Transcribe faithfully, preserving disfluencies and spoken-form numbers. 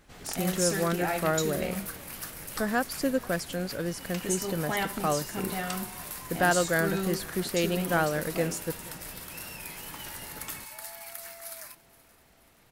seemed to have wandered far away, perhaps to the questions of his country's domestic policy, the battleground of his crusading valor against the